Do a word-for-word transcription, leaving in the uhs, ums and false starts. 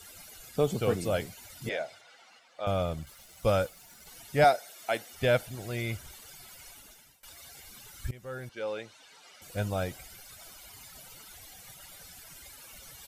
Those are so pretty it's like, easy. yeah. Um, but yeah, I definitely peanut butter and jelly, and like